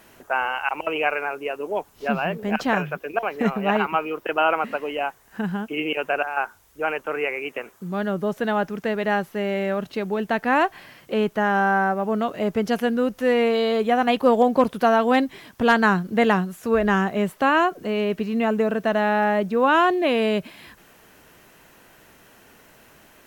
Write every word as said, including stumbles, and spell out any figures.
eta hamabigarren aldia dugu, jada, eh? Pentsa. Esaten da, baina ja, hamabi urte badaramatzako ja Pirinioetara joan etorriak egiten. Bueno, dozena bat urte beraz hortxe e, bueltaka, eta, ba, bueno, e, pentsatzen dut, e, jada nahiko egonkortuta dagoen plana dela zuena, ez da? E, Pirinio alde horretara joan, e,